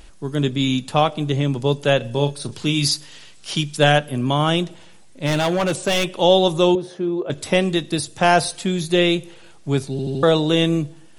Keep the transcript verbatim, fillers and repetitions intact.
We're going to be talking to him about that book, so please keep that in mind. And I want to thank all of those who attended this past Tuesday with Laura Lynn